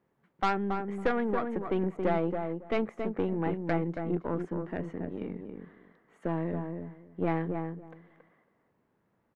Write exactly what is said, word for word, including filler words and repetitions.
I'm selling lots of things day. Thanks for being my friend, you awesome person, you. So, yeah.